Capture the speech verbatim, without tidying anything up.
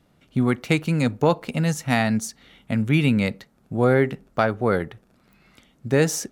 He were taking a book in his hands and reading it word by word. This